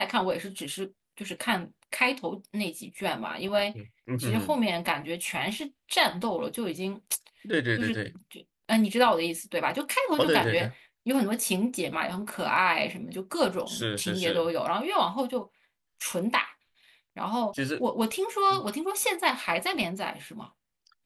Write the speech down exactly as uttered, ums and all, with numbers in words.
来看，我也是只是就是看开头那几卷吧，因为其实后面感觉全是战斗了，就已经对对对对，就呃，你知道我的意思对吧？就开头就感觉有很多情节嘛，也很可爱，什么就各种情节都有，然后越往后就纯打。然后我我听说我听说现在还在连载是吗？